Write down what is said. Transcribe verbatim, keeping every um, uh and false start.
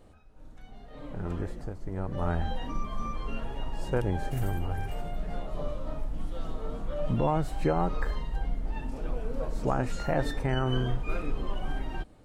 And I'm just testing out my settings here on my Boss Jock slash Tascam